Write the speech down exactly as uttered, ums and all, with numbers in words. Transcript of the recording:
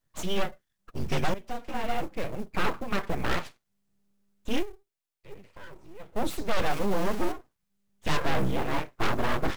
Tio, entendeu? Então aquilo era o quê? Um cálculo matemático que ele fazia, considerando o ângulo que a galinha, né, quadrada